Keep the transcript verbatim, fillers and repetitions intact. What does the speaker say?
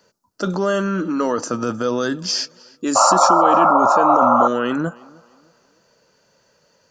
The glen north of the village is situated within the Moyne.